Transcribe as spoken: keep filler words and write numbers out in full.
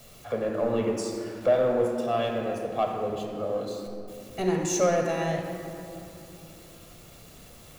And it only gets better with time and as the population grows. And I'm sure that